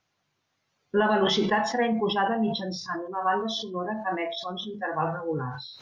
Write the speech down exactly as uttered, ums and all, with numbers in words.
La velocitat serà imposada mitjançant una banda sonora que emet sons a intervals regulars.